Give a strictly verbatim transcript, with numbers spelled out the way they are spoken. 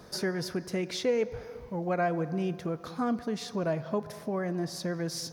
service would take shape, or what I would need to accomplish what I hoped for in this service,